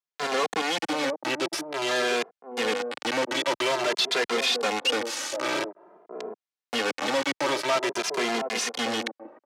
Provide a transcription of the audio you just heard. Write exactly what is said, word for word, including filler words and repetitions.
No, nigdy nie, nie, nie, nie wiem, nie mogli oglądać czegoś tam przez, nie wiem, nie mogli porozmawiać ze swoimi bliskimi,